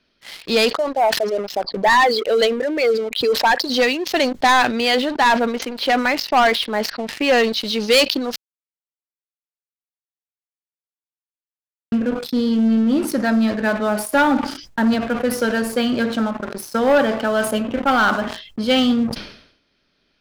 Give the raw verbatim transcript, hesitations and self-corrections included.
E aí, quando eu tava fazendo faculdade, eu lembro mesmo que o fato de eu enfrentar me ajudava, me sentia mais forte, mais confiante, de ver que no lembro que no início da minha graduação, a minha professora, eu tinha uma professora que ela sempre falava, gente,